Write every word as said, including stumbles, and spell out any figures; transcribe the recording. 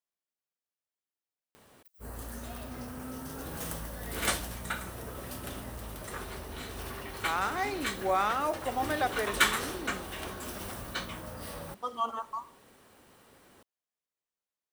Ay, wow, ¿cómo me la perdí? No, no, no.